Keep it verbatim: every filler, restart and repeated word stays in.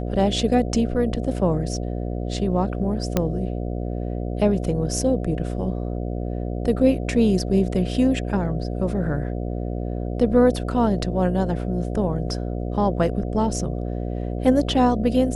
but as she got deeper into the forest, she walked more slowly. Everything was so beautiful. The great trees waved their huge arms over her. The birds were calling to one another from the thorns, all white with blossom, and the child began